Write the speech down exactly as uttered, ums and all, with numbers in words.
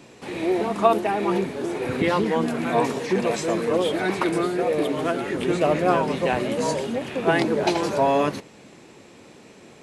Dan kommt einmal hin. Die haben uns auch angemalt, das ist reingebaut.